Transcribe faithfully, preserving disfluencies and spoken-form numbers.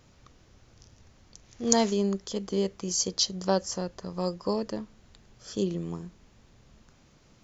новинки две тысячи двадцатого года фильмы